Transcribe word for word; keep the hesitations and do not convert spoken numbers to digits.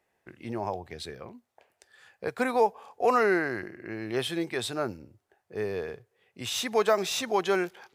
인용하고 계세요. 그리고 오늘 예수님께서는 이 십오 장 십오 절